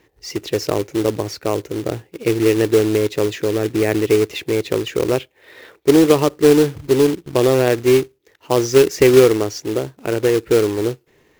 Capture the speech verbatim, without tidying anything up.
stres altında, baskı altında evlerine dönmeye çalışıyorlar, bir yerlere yetişmeye çalışıyorlar. Bunun rahatlığını, bunun bana verdiği hazzı seviyorum aslında. Arada yapıyorum bunu.